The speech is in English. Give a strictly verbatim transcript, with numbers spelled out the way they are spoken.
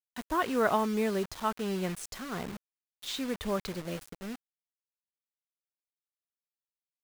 I thought you were all merely talking against time, she retorted evasively.